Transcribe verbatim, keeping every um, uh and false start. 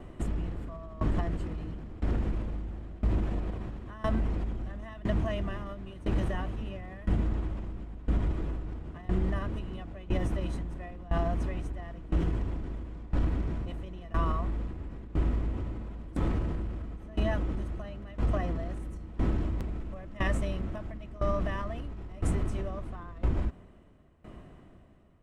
this beautiful country. Um, I'm having to play my own music because out here I am not picking up radio stations very well. It's very staticky, if any at all. So yeah, I'm just playing my playlist. We're passing Pumpernickel Valley, exit two oh five.